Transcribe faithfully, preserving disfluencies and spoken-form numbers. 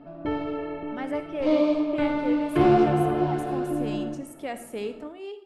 Mas aquele, tem aqueles que já são mais conscientes, que aceitam e